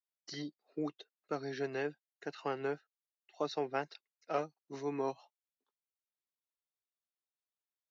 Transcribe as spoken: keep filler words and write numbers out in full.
dix route Paris-Genève, quatre-vingt-neuf, trois cent vingt à Vaumort